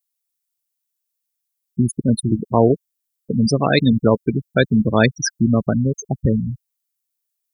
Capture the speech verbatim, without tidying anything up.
Dies wird natürlich auch von unserer eigenen Glaubwürdigkeit im Bereich des Klimawandels abhängen.